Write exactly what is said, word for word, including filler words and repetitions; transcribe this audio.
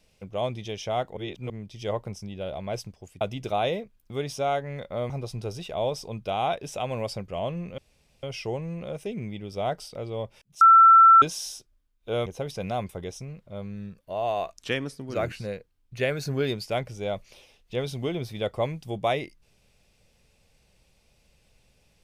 Brown, D J Chark und D J Hawkinson, die da am meisten profitieren. Die drei, würde ich sagen, machen das unter sich aus und da ist Amon-Ra Saint Brown schon ein Thing, wie du sagst. Also ist, äh, jetzt habe ich seinen Namen vergessen. Ähm, oh, Jameson Williams. Sag schnell. Jameson Williams, danke sehr. Jameson Williams wiederkommt, wobei